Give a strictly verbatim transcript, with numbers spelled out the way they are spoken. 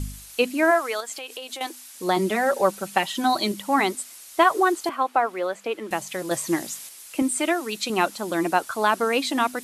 If you're a real estate agent, lender, or professional in Torrance that wants to help our real estate investor listeners, consider reaching out to learn about collaboration opportunities